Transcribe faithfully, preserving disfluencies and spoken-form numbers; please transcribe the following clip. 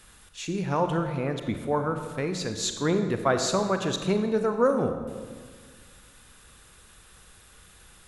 She held her hands before her face and screamed if I so much as came into the room.